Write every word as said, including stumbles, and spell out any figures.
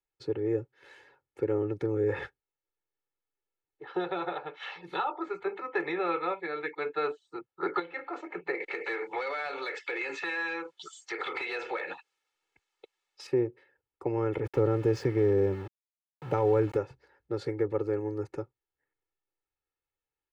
servido, pero no tengo idea. No, pues está entretenido, ¿no? Al final de cuentas, eh, cualquier cosa que te, que te mueva la experiencia, pues yo creo que ya es buena. Sí, como el restaurante ese que da vueltas, no sé en qué parte del mundo está.